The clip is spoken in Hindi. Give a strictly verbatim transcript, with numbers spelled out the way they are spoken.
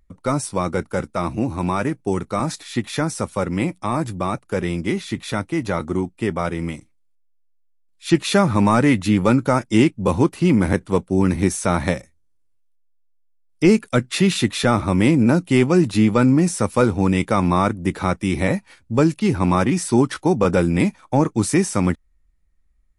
आपका स्वागत करता हूं हमारे पॉडकास्ट शिक्षा सफर में। आज बात करेंगे शिक्षा के जागरूक के बारे में। शिक्षा हमारे जीवन का एक बहुत ही महत्वपूर्ण हिस्सा है। एक अच्छी शिक्षा हमें न केवल जीवन में सफल होने का मार्ग दिखाती है, बल्कि हमारी सोच को बदलने और उसे समझ